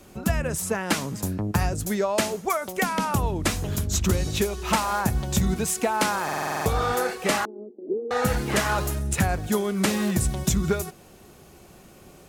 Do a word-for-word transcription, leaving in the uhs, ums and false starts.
letter sounds as we all work out. Stretch up high to the sky. Work out, work out. Tap your knees to the